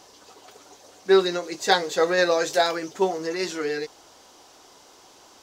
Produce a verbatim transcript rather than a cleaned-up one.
building up my tanks, I realised how important it is really.